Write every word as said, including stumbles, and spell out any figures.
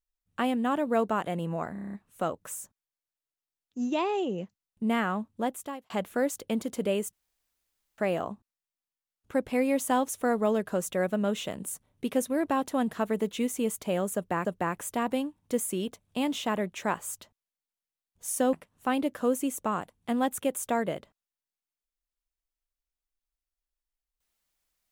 I am not a robot anymore, folks. Yay! Now, let's dive headfirst into today's trail. Prepare yourselves for a roller coaster of emotions, because we're about to uncover the juiciest tales of back of backstabbing, deceit, and shattered trust. So, find a cozy spot, and let's get started.